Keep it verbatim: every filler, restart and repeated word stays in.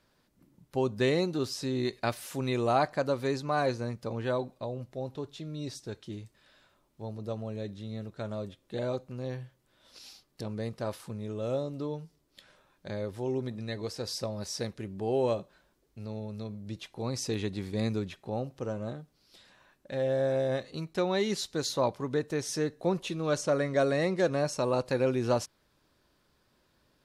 podendo se afunilar cada vez mais, né? Então já há um ponto otimista aqui. Vamos dar uma olhadinha no canal de Keltner. Também está afunilando. É, volume de negociação é sempre boa no, no Bitcoin, seja de venda ou de compra, né? É, então é isso, pessoal. Para o B T C continua essa lenga-lenga, né? Essa lateralização.